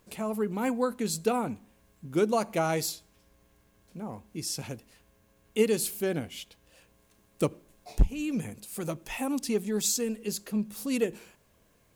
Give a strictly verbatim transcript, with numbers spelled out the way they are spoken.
Calvary, my work is done. Good luck, guys. No, he said, it is finished. The payment for the penalty of your sin is completed.